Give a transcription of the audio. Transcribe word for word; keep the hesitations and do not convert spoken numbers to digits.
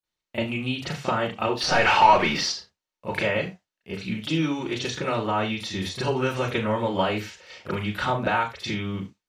and you need to find outside hobbies, okay? If you do, it's just going to allow you to still live like a normal life. And when you come back to